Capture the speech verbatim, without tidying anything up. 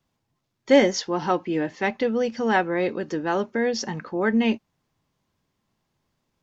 This will help you effectively collaborate with developers and coordinate